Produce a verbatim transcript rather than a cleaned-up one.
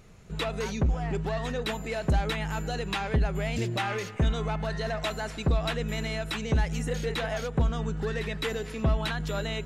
Avec you, le boy on the one pay a tyrant. After the marriage, I rain and barry. Hell no rapper, jelly, all that speaker, all the men are feeling like easy picture. Every corner we go, they can pay the team, but when I charge